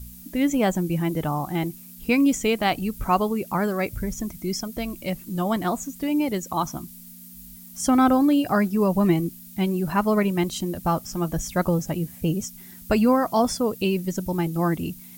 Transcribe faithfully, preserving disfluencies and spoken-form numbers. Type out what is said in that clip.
enthusiasm behind it all. And hearing you say that you probably are the right person to do something if no one else is doing it is awesome. So not only are you a woman, and you have already mentioned about some of the struggles that you've faced, but you're also a visible minority.